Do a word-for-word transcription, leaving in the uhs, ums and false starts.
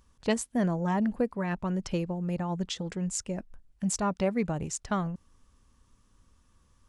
Just then a loud and quick rap on the table made all the children skip and stopped everybody's tongue.